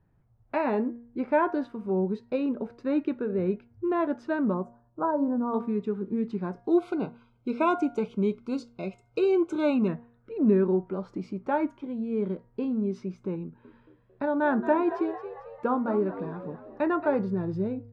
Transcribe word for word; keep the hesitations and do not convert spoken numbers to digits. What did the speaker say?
En je gaat dus vervolgens één of twee keer per week naar het zwembad, waar je een half uurtje of een uurtje gaat oefenen. Je gaat die techniek dus echt intrainen. Die neuroplasticiteit creëren in je systeem. En dan na een tijdje, dan ben je er klaar voor. En dan kan je dus naar de zee.